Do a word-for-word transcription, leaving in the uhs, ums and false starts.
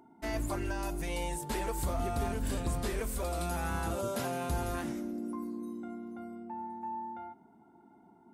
For love is beautiful, beautiful. It's beautiful.